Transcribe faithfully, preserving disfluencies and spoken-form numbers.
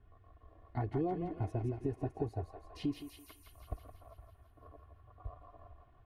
Ayúdame a salir de esta cosa, Chip.